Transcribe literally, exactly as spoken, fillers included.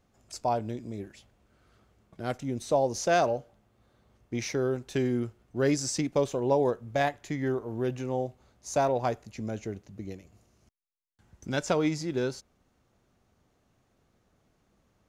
It's five newton meters. Now after you install the saddle, be sure to raise the seat post or lower it back to your original saddle height that you measured at the beginning. And that's how easy it is.